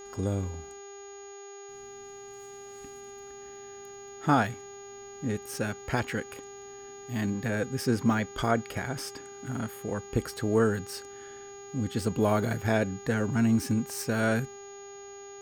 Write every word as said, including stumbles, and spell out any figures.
Glow. Hi, it's uh, Patrick, and uh, this is my podcast uh, for Picks to Words, which is a blog I've had uh, running since uh,